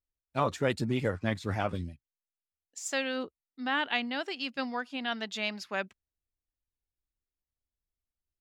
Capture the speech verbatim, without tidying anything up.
Oh, it's great to be here. Thanks for having me. So, Matt, I know that you've been working on the James Webb